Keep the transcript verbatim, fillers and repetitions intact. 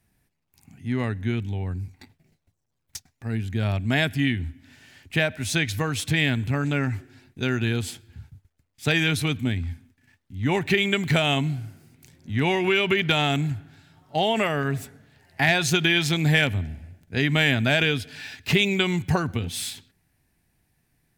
You are good, Lord. Praise God. Matthew chapter six, verse ten. Turn there. There it is. Say this with me. Your kingdom come, your will be done on earth as it is in heaven. Amen. That is kingdom purpose.